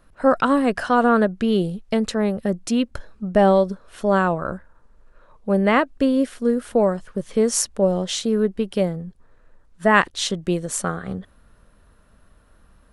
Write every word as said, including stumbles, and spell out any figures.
Her eye caught on a bee entering a deep-belled flower. When that bee flew forth with his spoil, she would begin. That should be the sign.